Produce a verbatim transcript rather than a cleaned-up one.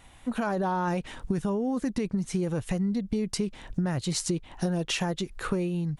cried I, with all the dignity of offended beauty, majesty, and a tragic queen.